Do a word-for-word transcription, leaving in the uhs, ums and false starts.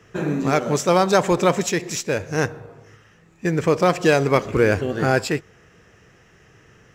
Bak Mustafa amca fotoğrafı çekti işte. Heh. Şimdi fotoğraf geldi bak buraya. Ha, çek.